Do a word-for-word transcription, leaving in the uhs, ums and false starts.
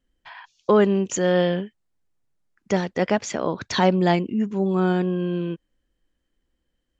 Und äh, da, da gab es ja auch Timeline-Übungen